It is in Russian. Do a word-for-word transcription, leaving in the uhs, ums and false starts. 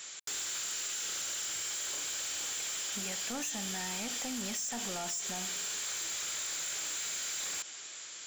Я тоже на это не согласна.